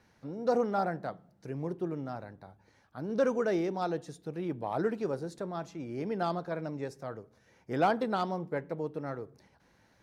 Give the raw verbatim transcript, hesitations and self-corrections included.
అందరూ ఉన్నారంట, త్రిమూర్తులు ఉన్నారంట. అందరూ కూడా ఏం ఆలోచిస్తున్నారు, ఈ బాలుడికి వశిష్ఠ మహర్షి ఏమి నామకరణం చేస్తాడు, ఎలాంటి నామం పెట్టబోతున్నాడు.